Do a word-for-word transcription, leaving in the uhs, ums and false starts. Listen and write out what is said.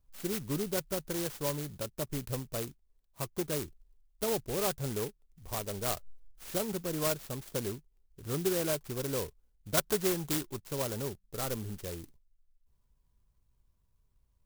శ్రీ గురు దత్తాత్రేయ స్వామి దత్తపీఠంపై హక్కుకై తమ పోరాటంలో భాగంగా సంఘ్ పరివార్ సంస్థలు రెండు వేల చివరిలో దత్త జయంతి ఉత్సవాలను ప్రారంభించాయి.